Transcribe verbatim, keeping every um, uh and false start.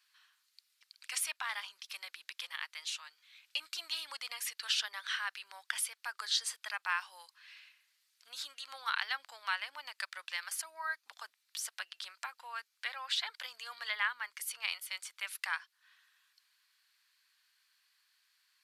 Kasi parang hindi ka nabibigyan ng atensyon. Intindihin mo din ang sitwasyon ng hubby mo kasi pagod siya sa trabaho. Ni hindi mo nga alam kung malay mo nagka-problema sa work bukod sa pagiging pagod. Pero syempre hindi mo malalaman kasi nga insensitive ka.